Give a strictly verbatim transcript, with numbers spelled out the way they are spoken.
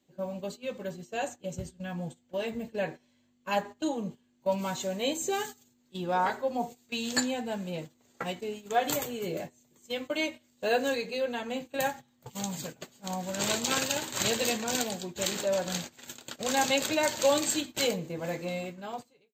El jamón cocido procesás y haces una mousse. Podés mezclar atún con mayonesa y va como piña también. Ahí te di varias ideas. Siempre tratando de que quede una mezcla. Vamos a hacer, vamos a poner la manga. Ya tenés manga con cucharita de banana. Una mezcla consistente para que no se